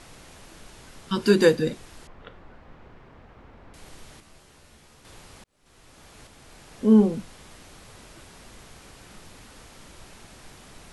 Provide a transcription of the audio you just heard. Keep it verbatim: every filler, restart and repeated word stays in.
啊，对对对。嗯。